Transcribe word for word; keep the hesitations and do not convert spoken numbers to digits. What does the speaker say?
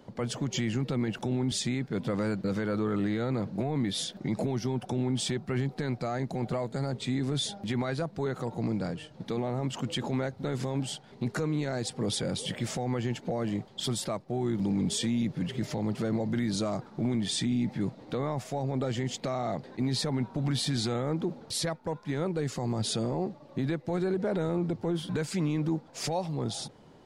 para discutir juntamente com o município, através da vereadora Liana Gomes, em conjunto com o município, para a gente tentar encontrar alternativas de mais apoio àquela comunidade. Então nós vamos discutir como é que nós vamos encaminhar esse processo, de que forma a gente pode solicitar apoio do município, de que forma a gente vai mobilizar o município. Então é uma forma da gente estar inicialmente publicizando, se apropriando da informação e depois deliberando, depois definindo formas